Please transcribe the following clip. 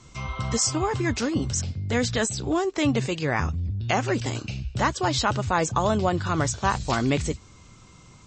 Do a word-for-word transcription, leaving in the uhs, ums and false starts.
The store of your dreams. There's just one thing to figure out. Everything. That's why Shopify's all-in-one commerce platform makes it